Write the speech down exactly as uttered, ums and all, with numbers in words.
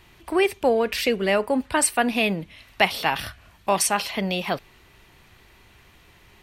Digwydd bod rhywle o gwmpas fan hyn, bellach, os all hynny helpu.